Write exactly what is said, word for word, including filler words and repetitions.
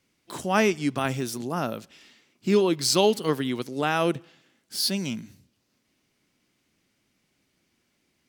quiet you by his love. He will exult over you with loud singing.